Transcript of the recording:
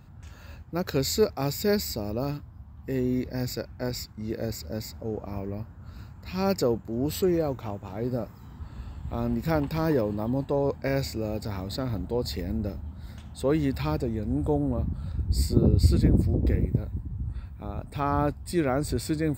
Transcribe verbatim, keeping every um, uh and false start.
那可是 assessor 呢 ，A S S E S S O R 咯，它就不需要考牌的。啊，你看它有那么多 S 了，就好像很多钱的，所以它的人工呢是市政府给的。啊，它既然是市政府